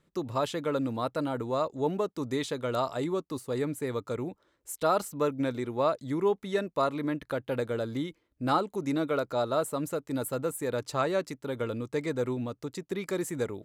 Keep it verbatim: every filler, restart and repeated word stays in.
ಹತ್ತು ಭಾಷೆಗಳನ್ನು ಮಾತನಾಡುವ ಒಂಬತ್ತು ದೇಶಗಳ ಐವತ್ತು ಸ್ವಯಂಸೇವಕರು ಸ್ಟ್ರಾಸ್ಬರ್ಗ್ನಲ್ಲಿರುವ ಯುರೋಪಿಯನ್ ಪಾರ್ಲಿಮೆಂಟ್ ಕಟ್ಟಡಗಳಲ್ಲಿ ನಾಲ್ಕು ದಿನಗಳ ಕಾಲ ಸಂಸತ್ತಿನ ಸದಸ್ಯರ ಛಾಯಾಚಿತ್ರಗಳನ್ನು ತೆಗೆದರು ಮತ್ತು ಚಿತ್ರೀಕರಿಸಿದರು.